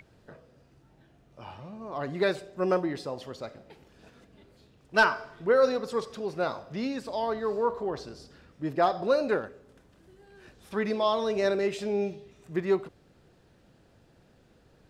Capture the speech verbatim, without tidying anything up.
Oh, all right, you guys remember yourselves for a second. Now, where are the open source tools now? These are your workhorses. We've got Blender, three D modeling, animation, video.